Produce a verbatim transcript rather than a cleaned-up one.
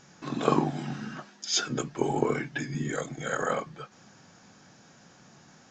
"Alone," said the boy to the young Arab.